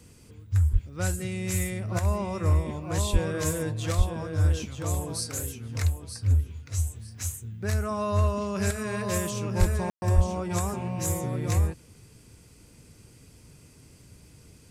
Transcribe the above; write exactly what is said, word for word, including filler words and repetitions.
ولی آرامش جانش حسین به راه عشق و پایان